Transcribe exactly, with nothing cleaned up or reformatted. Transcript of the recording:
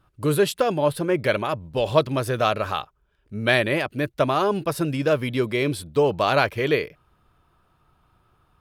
گزشتہ موسم گرما بہت مزے دار رہا۔ میں نے اپنے تمام پسندیدہ ویڈیو گیمز دوبارہ کھیلے۔